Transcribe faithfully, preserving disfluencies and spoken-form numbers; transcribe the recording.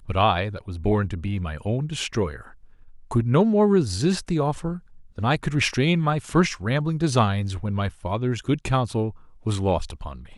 But I, that was born to be my own destroyer, could no more resist the offer than I could restrain my first rambling designs when my father's good counsel was lost upon me.